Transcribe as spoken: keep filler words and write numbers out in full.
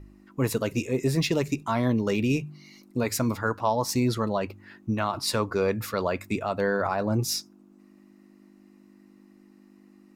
what is it like the isn't she like the Iron Lady? Like some of her policies were like not so good for like the other islands.